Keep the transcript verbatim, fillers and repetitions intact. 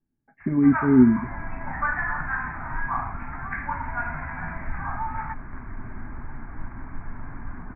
chewy food.